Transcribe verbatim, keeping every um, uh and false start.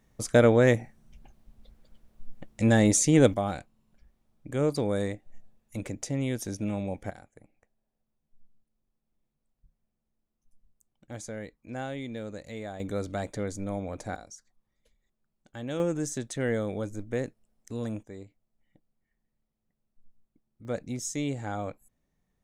Let's get away. And now you see the bot goes away and continues his normal pathing. I'm sorry, now you know the A I goes back to its normal task. I know this tutorial was a bit lengthy, but you see how